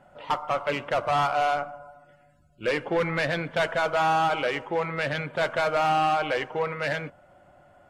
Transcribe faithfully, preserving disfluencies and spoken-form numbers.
تحقق الكفاءة، ليكون مهنته كذا، ليكون مهنته كذا، ليكون مهنته